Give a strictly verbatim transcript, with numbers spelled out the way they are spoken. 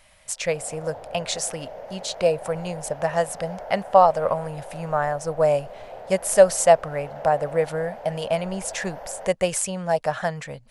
Tracy looked anxiously each day for news of the husband and father only a few miles away, yet so separated by the river and the enemy's troops that they seemed like a hundred.